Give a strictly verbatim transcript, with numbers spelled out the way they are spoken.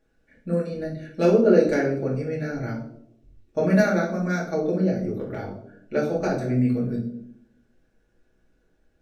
นู่นนี่นั่นเราก็เลยกลายเป็นคนที่ไม่น่ารักพอไม่น่ารักมากๆเขาก็ไม่อยากอยู่กับเราแล้วเขาก็อาจจะไปมีคนอื่น